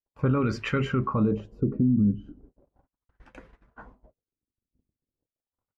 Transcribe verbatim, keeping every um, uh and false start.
Fellow des Churchill College zu Cambridge.